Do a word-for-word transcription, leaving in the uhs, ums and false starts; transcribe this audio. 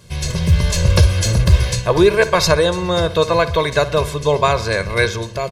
Avui repassarem tota l'actualitat del futbol base, resultats